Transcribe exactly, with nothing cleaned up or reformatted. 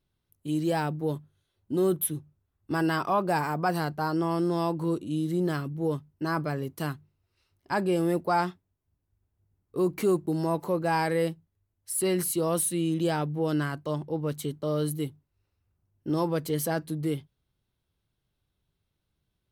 iri abụọ na otu mana ọ ga-agbadata n'ọnụọgụ iri na abụọ n'abalị taa. A ga-enwekwa oke okpomọkụ ga-arị Celsius iri abụọ na atọ ụbọchị Tọzdee na ụbọchị Satọdee.